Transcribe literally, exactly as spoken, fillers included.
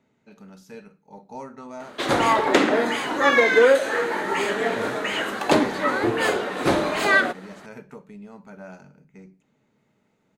al conocer o Córdoba. Quería saber tu opinión para que